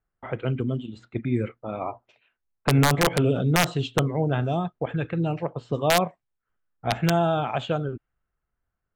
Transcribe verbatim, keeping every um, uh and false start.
واحد عنده مجلس كبير، فكنا نروح الناس يجتمعون هناك، واحنا كنا نروح الصغار احنا عشان